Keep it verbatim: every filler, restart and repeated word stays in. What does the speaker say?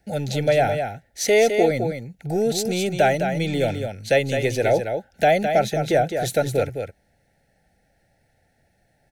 अनजिमाया से पइन्ट गु स्नि दाइन मिलियन, जायनि गेजेराव दाइन पारसेन्टआ खृष्टानफोर।